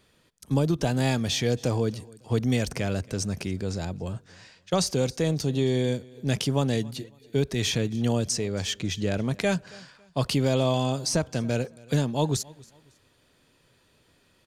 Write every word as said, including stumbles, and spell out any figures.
Majd utána elmesélte, hogy, hogy miért kellett ez neki igazából. És az történt, hogy ő, neki van egy öt és egy nyolc éves kisgyermeke, akivel a szeptember, nem, auguszt